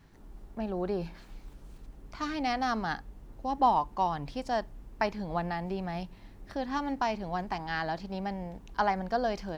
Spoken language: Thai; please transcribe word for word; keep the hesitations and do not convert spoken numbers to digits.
ไม่รู้ดิถ้าให้แนะนำอะว่าบอกก่อนที่จะไปถึงวันนั้นดีไหมคือถ้ามันไปถึงวันแต่งงานแล้วทีนี้มันอะไรมันก็เลยเถิด